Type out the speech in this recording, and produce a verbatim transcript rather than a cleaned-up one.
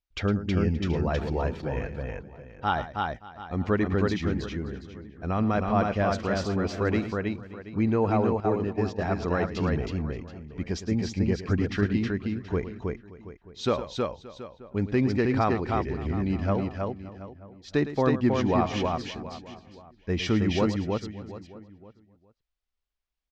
turned me into a lifelong fan. Hi, hi, I'm Freddie Prinze Junior And on my podcast, Wrestling with Freddie, we know how important it is to have the right teammate, because things can get pretty tricky, tricky, quick, quick. So, so, when things get complicated and you need help, State Farm gives you options. They show you what's